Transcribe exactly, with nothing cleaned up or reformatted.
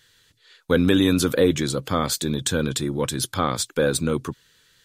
When millions of ages are past in eternity, what is past bears no proportion.